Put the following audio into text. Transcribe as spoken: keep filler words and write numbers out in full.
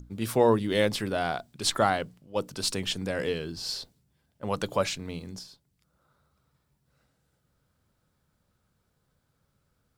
before you answer that, describe what the distinction there is and what the question means.